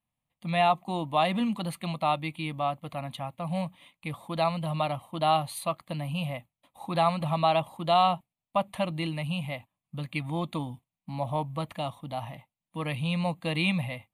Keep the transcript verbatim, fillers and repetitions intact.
تو میں آپ کو بائبل مقدس کے مطابق یہ بات بتانا چاہتا ہوں کہ خداوند ہمارا خدا سخت نہیں ہے، خداوند ہمارا خدا پتھر دل نہیں ہے، بلکہ وہ تو محبت کا خدا ہے، وہ رحیم و کریم ہے،